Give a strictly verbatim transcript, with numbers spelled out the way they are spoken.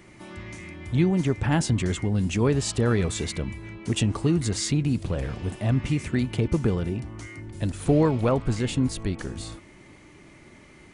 You and your passengers will enjoy the stereo system, which includes a C D player with M P three capability and four well-positioned speakers.